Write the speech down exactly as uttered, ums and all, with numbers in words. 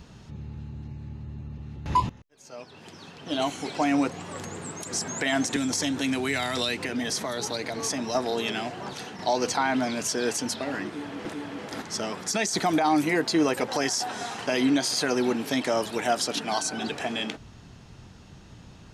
So, you know, we're playing with bands doing the same thing that we are, like, I mean, as far as, like, on the same level, you know, all the time, and it's it's inspiring. So it's nice to come down here, too, like a place that you necessarily wouldn't think of would have such an awesome independent